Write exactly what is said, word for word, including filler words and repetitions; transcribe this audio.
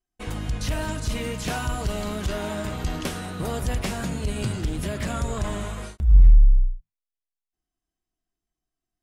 潮起潮落着，我在看你，你在看我。